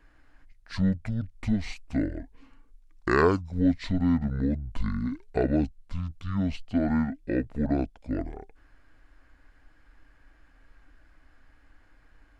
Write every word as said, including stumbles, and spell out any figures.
চতুর্থ স্তর এক বছরের মধ্যে আবার তৃতীয় স্তরের অপরাধ করা।